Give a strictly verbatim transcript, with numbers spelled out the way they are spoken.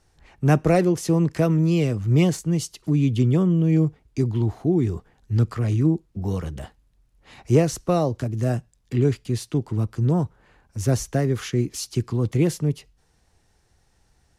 Направился он ко мне в местность уединенную и глухую на краю города. Я спал, когда легкий стук в окно, заставивший стекло треснуть,